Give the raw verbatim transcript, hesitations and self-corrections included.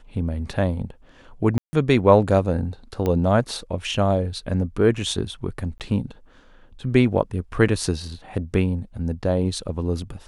he maintained, would never be well governed till the knights of shires and the burgesses were content to be what their predecessors had been in the days of Elizabeth.